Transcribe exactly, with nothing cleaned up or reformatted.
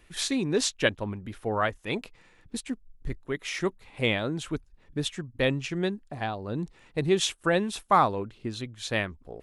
You've seen this gentleman before, I think." Mister Pickwick shook hands with Mister Benjamin Allen, and his friends followed his example.